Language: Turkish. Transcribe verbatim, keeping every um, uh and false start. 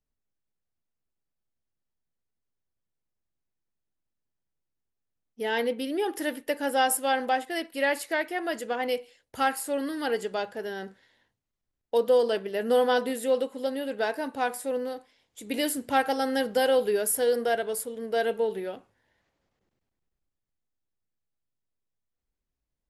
Yani bilmiyorum, trafikte kazası var mı başka, da hep girer çıkarken mi acaba? Hani park sorunu mu var acaba kadının? O da olabilir. Normal düz yolda kullanıyordur belki ama park sorunu. Çünkü biliyorsun park alanları dar oluyor. Sağında araba, solunda araba oluyor.